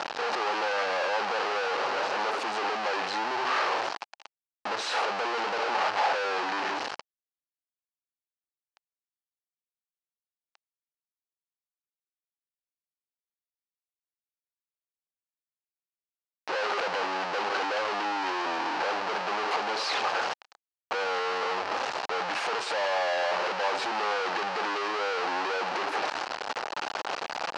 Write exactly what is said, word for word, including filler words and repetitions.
وانا اقدر انفذ اللي هم عايزينه، بس فده اللي انا بطمح ليه. دي فرصة هتبقى عظيمة جدا ليا إني أقدم فيها.